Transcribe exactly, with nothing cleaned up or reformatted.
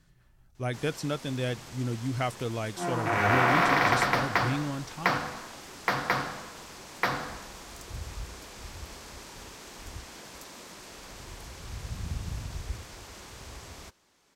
Like, that's nothing that, you know, you have to, like, sort of grow into. Just start being on time.